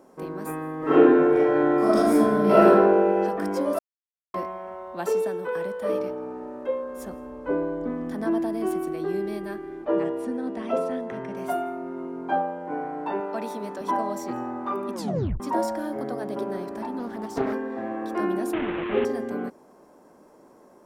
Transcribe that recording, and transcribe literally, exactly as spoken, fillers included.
っています。今年の絵は白鳥座鷲座のアルタイル、そう七夕伝説で有名な夏の大三角です。織姫と彦星、一度一度しか会うことができない二人のお話はきっと皆さんもご存知だと思います。